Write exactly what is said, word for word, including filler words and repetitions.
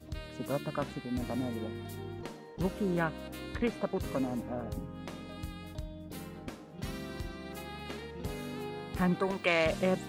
kaksituhattakaksikymmentäneljä. Lukija Krista Putkonen ääni. Hän tunkee